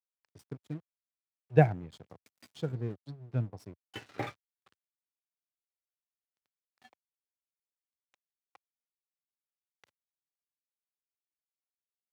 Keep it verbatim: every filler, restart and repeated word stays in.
subscription دعم يا شباب، شغلة جدًا بسيطة.